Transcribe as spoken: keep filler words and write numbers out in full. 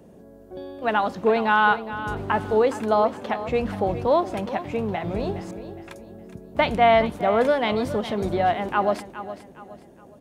When I was growing up, I've always loved capturing photos and capturing memories. Back then, there wasn't any social media and I was